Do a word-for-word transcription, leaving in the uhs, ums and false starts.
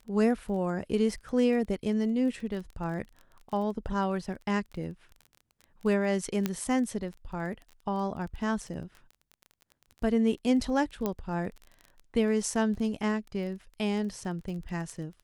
Wherefore it is clear that in the nutritive part all the powers are active, whereas in the sensitive part all are passive. But in the intellectual part there is something active and something passive.